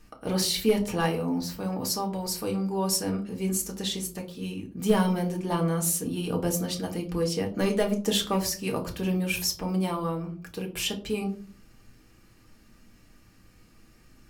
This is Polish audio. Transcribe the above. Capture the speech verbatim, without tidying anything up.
rozświetla ją swoją osobą, swoim głosem, więc to też jest taki diament dla nas, jej obecność na tej płycie. No i Dawid Tyszkowski, o którym już wspomniałam, który przepięknie